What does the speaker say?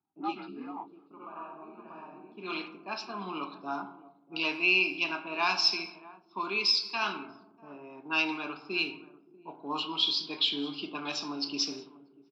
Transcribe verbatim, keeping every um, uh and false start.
Κυριολεκτικά στα μουλοχτά, δηλαδή για να περάσει χωρίς καν ε, να ενημερωθεί ο κόσμος, οι συνταξιούχοι, τα μέσα μαζικής